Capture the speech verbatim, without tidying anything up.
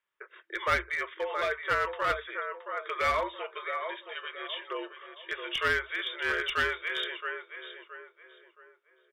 it might be a full lifetime process. Because I also believe this theory that, you know, it's a transition and a transition.